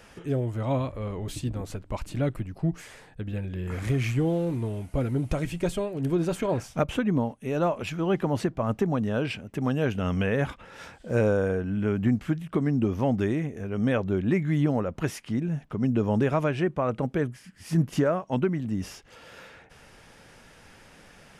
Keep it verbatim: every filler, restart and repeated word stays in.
Et on verra euh, aussi dans cette partie-là que du coup, eh bien, les régions n'ont pas la même tarification au niveau des assurances. Absolument. Et alors, je voudrais commencer par un témoignage, un témoignage d'un maire euh, le, d'une petite commune de Vendée, le maire de l'Aiguillon-la-Presqu'île, commune de Vendée, ravagée par la tempête Cynthia en deux mille dix.